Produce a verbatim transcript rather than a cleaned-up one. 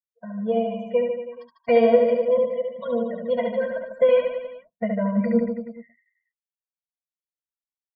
también es que, eh, bueno, mira, yo no sé, perdón,